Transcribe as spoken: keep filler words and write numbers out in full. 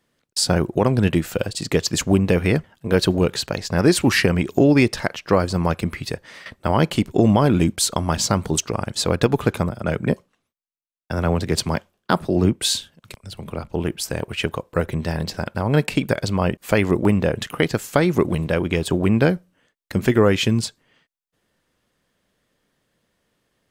So what I'm going to do first is go to this window here and go to Workspace. Now this will show me all the attached drives on my computer. Now I keep all my loops on my samples drive. So I double click on that and open it. And then I want to go to my Apple loops. Okay, there's one called Apple loops there, which I've got broken down into that. Now I'm going to keep that as my favorite window. To create a favorite window, we go to Window, Configurations,